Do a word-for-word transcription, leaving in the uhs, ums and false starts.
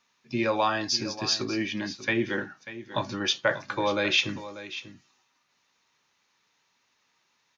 the alliance's dissolution in favor of the Respect Coalition.